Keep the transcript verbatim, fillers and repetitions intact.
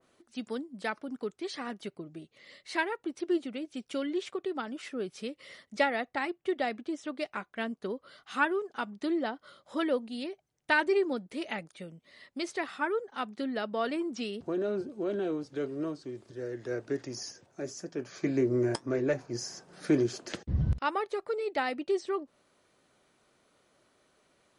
জীবন যাপন করতে সাহায্য করবে। সারা পৃথিবী জুড়ে যে চল্লিশ কোটি মানুষ রয়েছে যারা টাইপ টু ডায়াবেটিস রোগে আক্রান্ত, হারুন আবদুল্লাহ হলো গিয়ে তাদেরই মধ্যে একজন। মিস্টার হারুন আবদুল্লাহ বলেন যে When I was, when I was diagnosed with diabetes, I started feeling uh, my life is finished. আমার যখন এই ডায়াবেটিস রোগ